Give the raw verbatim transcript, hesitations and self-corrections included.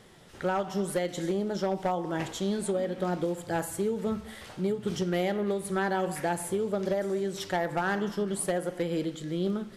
Cláudio José de Lima, João Paulo Martins, Wellington Adolfo da Silva, Nilton de Melo, Losmar Alves da Silva, André Luiz de Carvalho, Júlio César Ferreira de Lima,